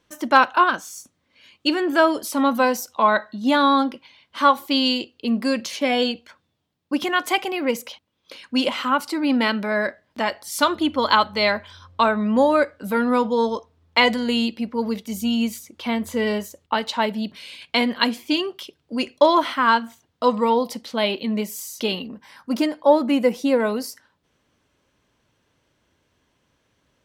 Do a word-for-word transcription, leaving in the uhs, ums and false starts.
just about us. Even though some of us are young, healthy, in good shape, we cannot take any risk. We have to remember that some people out there are more vulnerable, elderly, people with disease, cancers, H I V. And I think we all have a role to play in this game. We can all be the heroes